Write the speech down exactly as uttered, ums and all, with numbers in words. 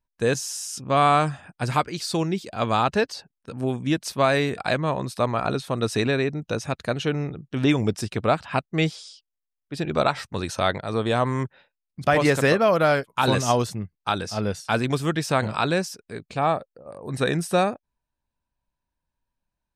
Das war, also habe ich so nicht erwartet, wo wir zwei einmal uns da mal alles von der Seele reden. Das hat ganz schön Bewegung mit sich gebracht, hat mich ein bisschen überrascht, muss ich sagen. Also wir haben... Bei dir selber oder alles, von außen? Alles. Alles. Also ich muss wirklich sagen, ja. alles. Klar, unser Insta